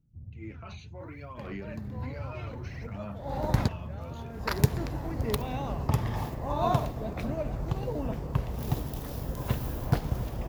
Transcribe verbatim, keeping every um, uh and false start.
Di hasforio i'r India, Rwsia a Brasil.